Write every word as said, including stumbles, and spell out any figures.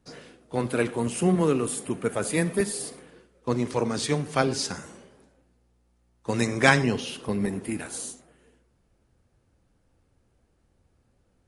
contra el consumo de los estupefacientes con información falsa, con engaños, con mentiras.